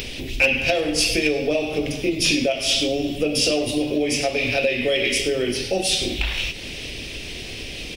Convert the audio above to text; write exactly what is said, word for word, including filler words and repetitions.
and parents feel welcomed into that school, themselves not always having had a great experience of school.